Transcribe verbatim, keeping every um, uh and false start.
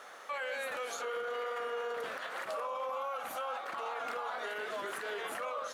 Jesteśmy